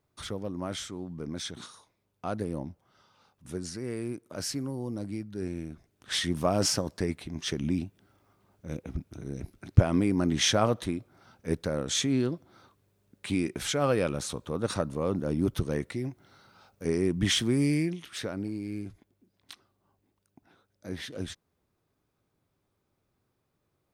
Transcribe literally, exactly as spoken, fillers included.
לחשוב על משהו במשך עד היום, וזה, עשינו נגיד שבעה עשר טייקים שלי, פעמים אני שרתי את השיר, כי אפשר היה לעשות עוד אחד ועוד, היו טרקים, בשביל שאני...